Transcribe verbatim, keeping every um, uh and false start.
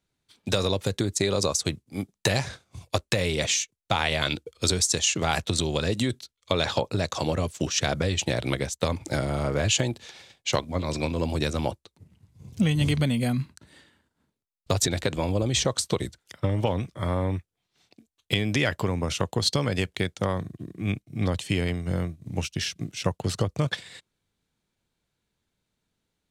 De az alapvető cél az az, hogy te a teljes pályán az összes változóval együtt a legha- leghamarabb fussál be, és nyerd meg ezt a, a versenyt. Sakkban azt gondolom, hogy ez a mott. Lényegében igen. Laci, neked van valami sakk sztorid? Van. Én diákkoromban sakkoztam, egyébként a nagyfiaim most is sakkozgatnak.